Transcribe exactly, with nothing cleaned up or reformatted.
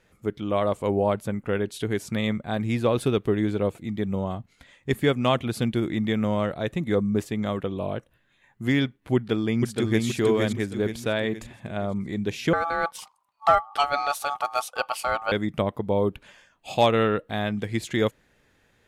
with a lot of awards and credits to his name. And he's also the producer of Indian Noir. If you have not listened to Indian Noir, I think you're missing out a lot. We'll put the links put the to his links show to his, and his website um, in the show. Even listen to this episode where we talk about horror and the history of